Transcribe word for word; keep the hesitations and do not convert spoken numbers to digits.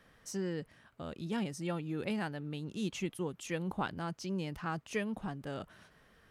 是呃一样也是用 U A N A 的名义去做捐款。那今年他捐款的